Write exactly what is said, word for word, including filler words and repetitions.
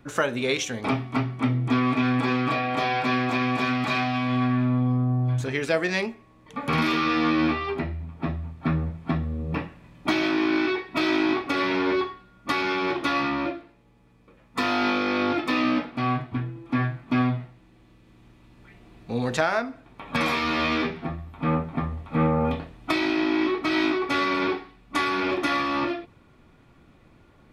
fret of the A string. So here's everything. One more time.